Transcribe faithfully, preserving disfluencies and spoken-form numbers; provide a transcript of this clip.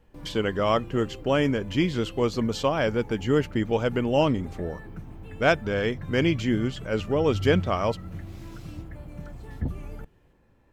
synagogue to explain that Jesus was the Messiah that the Jewish people had been longing for. That day, many Jews, as well as Gentiles,